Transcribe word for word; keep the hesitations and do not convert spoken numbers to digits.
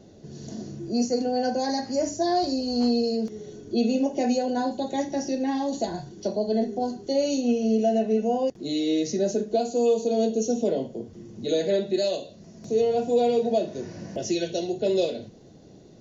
Y se iluminó toda la pieza y, y vimos que había un auto acá estacionado, o sea, chocó con el poste y lo derribó. Y sin hacer caso solamente se fueron, pues, y lo dejaron tirado. Se dieron la fuga a los ocupantes, así que lo están buscando ahora.